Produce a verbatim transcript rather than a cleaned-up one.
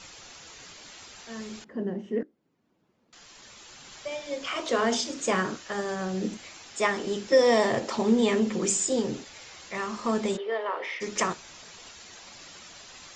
嗯，可能是。但是它主要是讲，嗯，讲一个童年不幸，然后的一个老师长